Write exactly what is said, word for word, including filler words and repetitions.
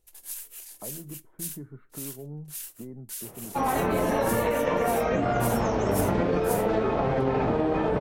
Einige psychische Störungen gehen definitiv.